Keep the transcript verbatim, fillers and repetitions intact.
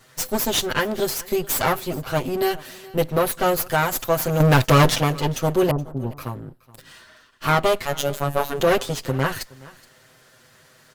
des russischen Angriffskriegs auf die Ukraine mit Moskaus Gasdrosselung nach Deutschland in Turbulenzen gekommen. Habeck hat schon vor Wochen deutlich gemacht,